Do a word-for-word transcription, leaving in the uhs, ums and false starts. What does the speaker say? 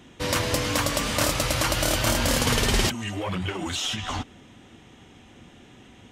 Do you wanna know a secret?